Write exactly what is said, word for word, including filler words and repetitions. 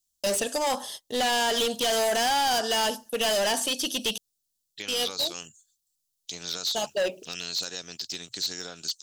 Puede ser como la limpiadora, la aspiradora así chiquitica. Tienes razón, tienes razón. No necesariamente tienen que ser grandes